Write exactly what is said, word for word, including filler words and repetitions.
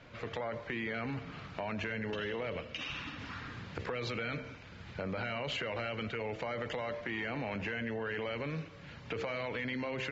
o'clock p m on January eleventh. The President and the House shall have until five o'clock p m on January eleventh to file any motion